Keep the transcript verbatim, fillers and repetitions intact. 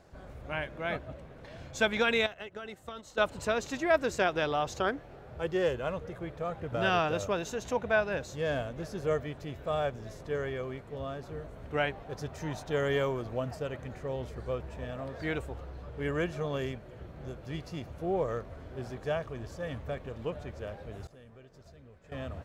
Right, great. So have you got any, uh, got any fun stuff to tell us? Did you have this out there last time? I did. I don't think we talked about no, it. No, that's why. Let's just talk about this. Yeah, this is our V T five, the stereo equalizer. Great. It's a true stereo with one set of controls for both channels. Beautiful. We originally, the V T four is exactly the same. In fact, it looks exactly the same, but it's a single channel.